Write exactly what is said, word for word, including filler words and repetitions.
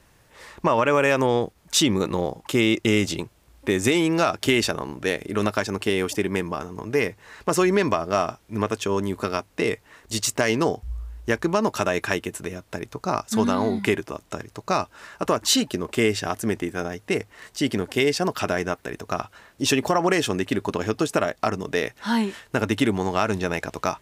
まあ我々あのチームの経営陣で全員が経営者なので、いろんな会社の経営をしているメンバーなので、まあ、そういうメンバーが沼田町に伺って自治体の役場の課題解決であったりとか相談を受けるとだったりとか、あとは地域の経営者集めていただいて地域の経営者の課題だったりとか一緒にコラボレーションできることがひょっとしたらあるので、はい、なんかできるものがあるんじゃないかとか、